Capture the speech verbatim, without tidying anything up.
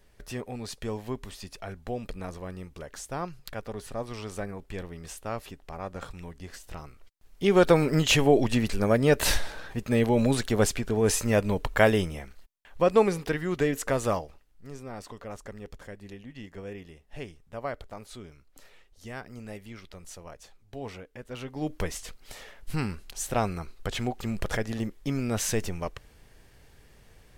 Он успел выпустить альбом под названием Black Star, который сразу же занял первые места в хит-парадах многих стран. И в этом ничего удивительного нет, ведь на его музыке воспитывалось не одно поколение. В одном из интервью Дэвид сказал: «Не знаю, сколько раз ко мне подходили люди и говорили: «Хей, давай потанцуем». Я ненавижу танцевать. Боже, это же глупость». Хм, странно, почему к нему подходили именно с этим вопросом.